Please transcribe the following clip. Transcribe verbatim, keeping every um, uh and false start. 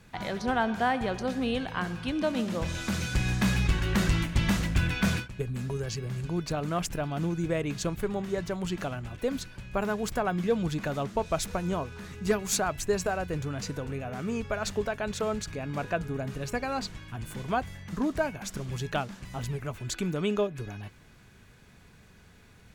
Els noranta i els dos mil amb Quim Domingo. Benvingudes i benvinguts al nostre menú d'Ibèrics, on fem un viatge musical en el temps per degustar la millor música del pop espanyol. Ja ho saps, des d'ara tens una cita obligada a mi per escoltar cançons que han marcat durant tres dècades en format ruta gastromusical. Als micròfons Quim Domingo durant